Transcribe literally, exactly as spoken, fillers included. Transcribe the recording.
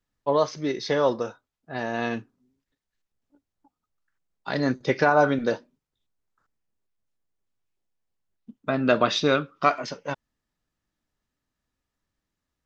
Orası bir şey oldu. Ee, aynen tekrara bindi. Ben de başlıyorum. Ka-